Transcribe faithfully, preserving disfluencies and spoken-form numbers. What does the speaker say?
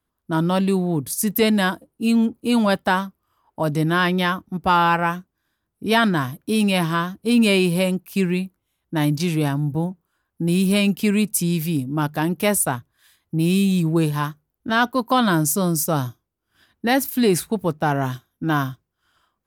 na Nollywood site na inweta ọdịnaya mpaghara yana inye ha inye ihe nkiri Naịjirịa mbụ na ihe nkiri T V maka nkesa na iyiwe ha. N'akụkọ na nso nso a, Netflix kwupụtara na